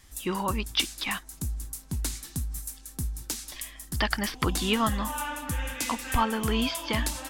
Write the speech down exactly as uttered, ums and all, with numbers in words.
його відчуття. Так несподівано обпали листя